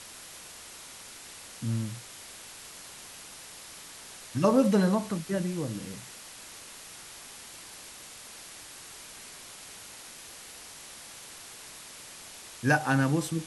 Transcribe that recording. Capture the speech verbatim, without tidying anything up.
امم. اللي هو بيفضل ينطط بيها دي ولا ايه؟ لا انا بص،